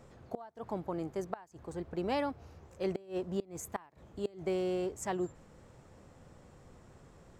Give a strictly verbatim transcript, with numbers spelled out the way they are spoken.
cuatro componentes básicos. El primero, el de bienestar y el de salud